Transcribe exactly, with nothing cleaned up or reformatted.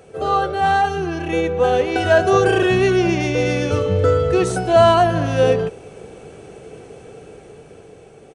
Dona Ribeira do Rio que está aqui.